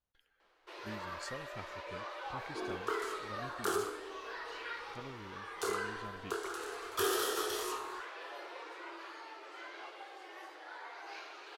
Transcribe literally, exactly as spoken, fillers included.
These are South Africa, Pakistan, Namibia, Cameroon and Mozambique.